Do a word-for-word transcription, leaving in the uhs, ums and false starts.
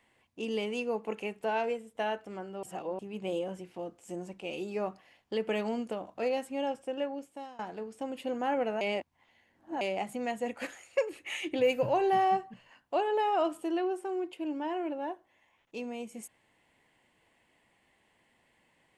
Y le digo, porque todavía se estaba tomando, o sea, o- y videos y fotos y no sé qué. Y yo le pregunto, oiga señora, ¿a usted le gusta, le gusta mucho el mar, verdad? Eh, eh, así me acerco y le digo, hola, hola, ¿a usted le gusta mucho el mar, verdad? Y me dice,